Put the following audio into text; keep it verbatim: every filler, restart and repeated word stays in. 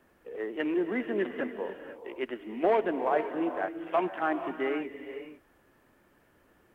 And the reason is simple. It is more than likely that sometime today,